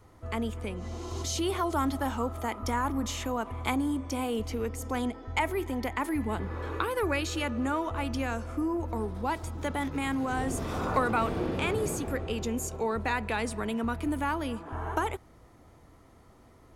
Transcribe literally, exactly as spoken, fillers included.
anything. She held on to the hope that Dad would show up any day to explain everything to everyone. Either way, she had no idea who or what the Bent Man was, or about any secret agents or bad guys running amok in the valley. But